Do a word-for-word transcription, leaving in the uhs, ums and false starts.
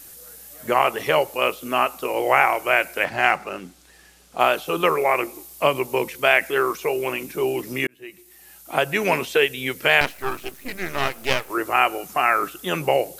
God help us not to allow that to happen. Uh, so there are a lot of other books back there, soul winning tools, music. I do want to say to you pastors, if you do not get revival fires in bulk,